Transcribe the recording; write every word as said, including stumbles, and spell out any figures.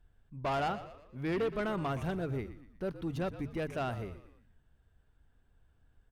बाळा, वेडेपणा माझा नव्हे तर तुझ्या पित्याचा आहे.